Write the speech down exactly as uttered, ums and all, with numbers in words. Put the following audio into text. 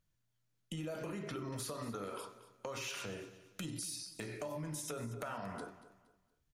Il abrite le mont Sonder, Ochre, Pitts et Ormiston Pound.